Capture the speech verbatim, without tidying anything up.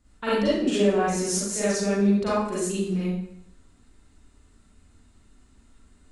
I didn't realize your success when we talked this evening.